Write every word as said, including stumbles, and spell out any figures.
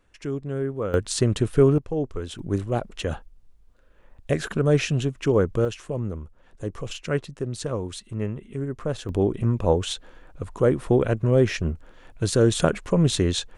Extraordinary words seemed to fill the paupers with rapture. Exclamations of joy burst from them. They prostrated themselves in an irrepressible impulse of grateful admiration, as though such promises